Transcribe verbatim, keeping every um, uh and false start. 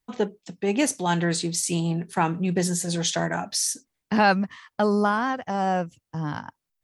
the, the biggest blunders you've seen from new businesses or startups? Um, a lot of uh,